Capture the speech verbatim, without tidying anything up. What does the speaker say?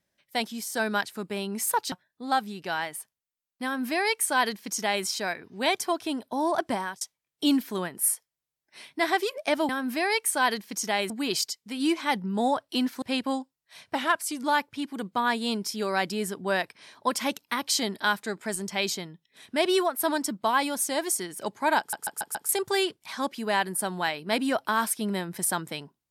Thank you so much for being such a love you guys. Now, I'm very excited for today's show. We're talking all about influence. Now, have you ever, now I'm very excited for today's, wished that you had more influence people? Perhaps you'd like people to buy into your ideas at work or take action after a presentation. Maybe you want someone to buy your services or products, simply help you out in some way. Maybe you're asking them for something.